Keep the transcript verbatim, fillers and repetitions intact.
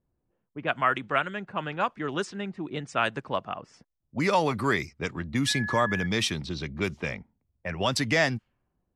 We got Marty Brenneman coming up. You're listening to Inside the Clubhouse. We all agree that reducing carbon emissions is a good thing. And once again,